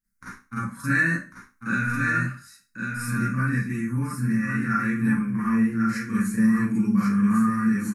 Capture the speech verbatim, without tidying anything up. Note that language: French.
Après, euh, euh, ce n'est pas les périodes, mais il arrive des moments où je peux faire globalement les